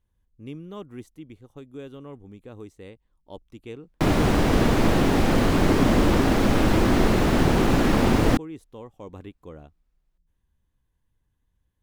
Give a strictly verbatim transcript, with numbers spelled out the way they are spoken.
নিম্ন দৃষ্টি বিশেষজ্ঞ এজনৰ ভূমিকা হৈছে অপ্টিকেল স্তৰ সৰ্বাধিক কৰা।